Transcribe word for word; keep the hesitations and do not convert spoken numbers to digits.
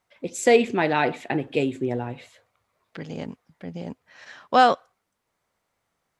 It saved my life and it gave me a life. Brilliant, brilliant. Well,